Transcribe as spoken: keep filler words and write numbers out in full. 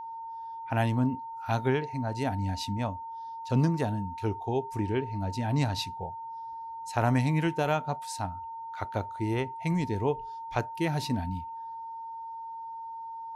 하나님은 악을 행하지 아니하시며 전능자는 결코 불의를 행하지 아니하시고 사람의 행위를 따라 갚으사 각각 그의 행위대로 받게 하시나니